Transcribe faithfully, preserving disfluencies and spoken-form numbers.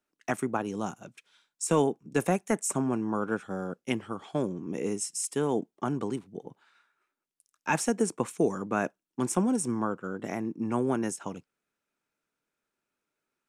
everybody loved. So the fact that someone murdered her in her home is still unbelievable. I've said this before, but when someone is murdered and no one is held